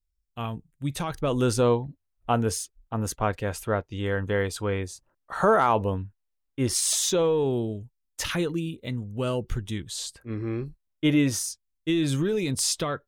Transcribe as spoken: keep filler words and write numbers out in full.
Um, we talked about Lizzo on this on this podcast throughout the year in various ways. Her album is so tightly and well produced. Mm-hmm. It is it is really in stark